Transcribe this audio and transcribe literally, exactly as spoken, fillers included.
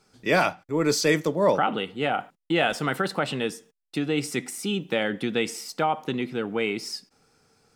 Yeah, it would have saved the world. Probably, yeah. Yeah, so my first question is, do they succeed there? Do they stop the nuclear waste